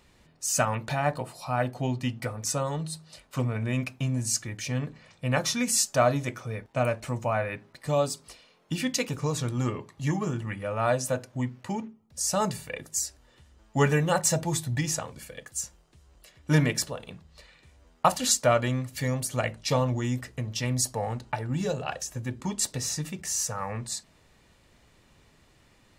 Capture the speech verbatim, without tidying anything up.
sound pack of high quality gun sounds from the link in the description and actually study the clip that I provided, because if you take a closer look, you will realize that we put sound effects where they're not supposed to be sound effects. Let me explain. After studying films like John Wick and James Bond, I realized that they put specific sounds